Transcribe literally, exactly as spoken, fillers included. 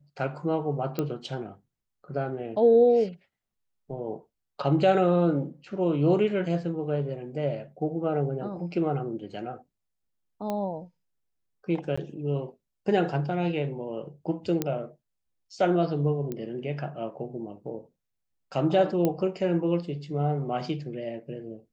달콤하고 맛도 좋잖아. 그 다음에, 오, 뭐, 감자는 주로 요리를 해서 먹어야 되는데, 고구마는 그냥 어, 굽기만 하면 되잖아. 어, 그러니까, 뭐, 그냥 간단하게 뭐, 굽든가 삶아서 먹으면 되는 게 가- 아, 고구마고, 어, 감자도 그렇게는 먹을 수 있지만 맛이 덜해. 그래서